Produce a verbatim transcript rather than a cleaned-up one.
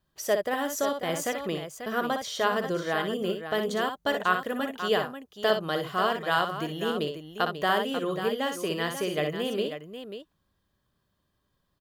सत्रह सौ पैंसठ में अहमद शाह दुर्रानी ने पंजाब पर आक्रमण किया, तब मल्हार राव दिल्ली में अब्दाली रोहिल्ला सेना से लड़ने में